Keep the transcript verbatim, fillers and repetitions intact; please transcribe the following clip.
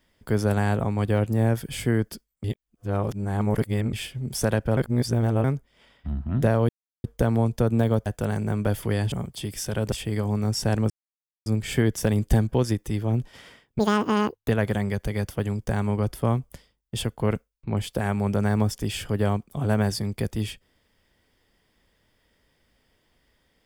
közel áll a magyar nyelv, sőt, de a námorgém is szerepel a műzemelaren, uh-huh. de hogy te mondtad, negatívan nem befolyás a csíkszeredesség, ahonnan származunk, sőt, szerintem pozitívan, mivel tényleg rengeteget vagyunk támogatva, és akkor most elmondanám azt is, hogy a, a lemezünket is